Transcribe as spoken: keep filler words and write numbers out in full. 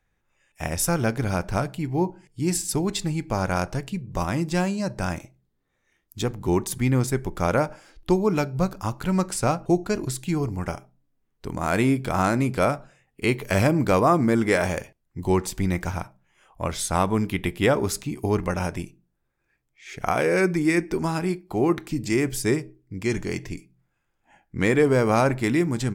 ऐसा लग रहा था कि वो ये सोच नहीं पा रहा था कि बाएं जाएं या दाएं। जब गोट्सबी ने उसे पुकारा तो वो लगभग आक्रामक सा होकर उसकी ओर मुड़ा। तुम्हारी कहानी का एक अहम गवाह मिल गया है, गोट्सबी ने कहा और साबुन की टिकिया उसकी ओर बढ़ा दी। शायद ये तुम्हारी कोट की जेब से गिर गई थी। मेरे व्यवहार के लिए मुझे